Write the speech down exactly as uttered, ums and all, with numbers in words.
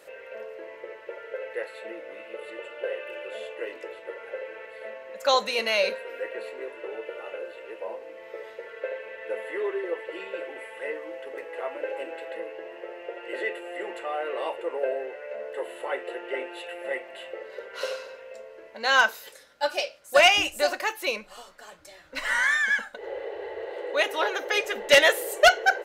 Destiny weaves its web in the strangest of patterns. It's called D N A. The legacy of Lord Manners live on. The fury of he who failed to become an entity. Is it futile, after all, to fight against fate? Enough. Okay. So, Wait, so... there's a cutscene. Oh, goddamn. We have to learn the fate of Dennis.